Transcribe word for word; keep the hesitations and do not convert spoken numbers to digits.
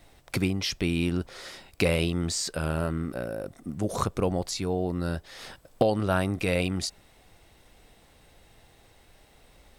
Gewinnspiele, Games, ähm, äh, Wochenpromotionen, Online-Games.